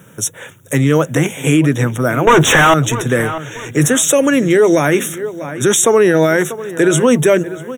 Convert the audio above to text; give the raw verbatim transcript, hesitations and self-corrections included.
And you know what? They hated him for that. And I want to challenge you today. Is there somebody in your life? Is there somebody in your life that has really done